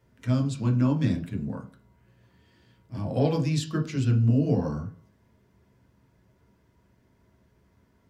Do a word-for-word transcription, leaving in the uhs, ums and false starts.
comes when no man can work. Uh, all of these scriptures and more